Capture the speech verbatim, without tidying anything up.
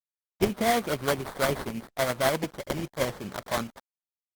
Details of registrations are available to any person upon